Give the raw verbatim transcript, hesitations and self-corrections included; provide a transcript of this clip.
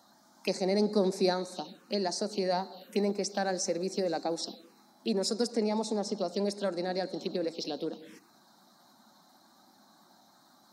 que generen confianza en la sociedad, tienen que estar al servicio de la causa. Y nosotros teníamos una situación extraordinaria al principio de legislatura.